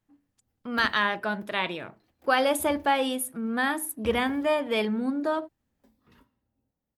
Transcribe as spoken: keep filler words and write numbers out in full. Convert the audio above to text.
Ma- al contrario. ¿Cuál es el país más grande del mundo?